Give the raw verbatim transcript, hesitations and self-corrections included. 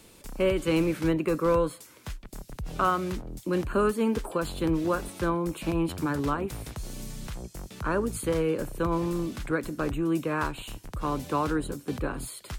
Hey, it's Amy from Indigo Girls. Um, when posing the question, what film changed my life? I would say a film directed by Julie Dash called Daughters of the Dust.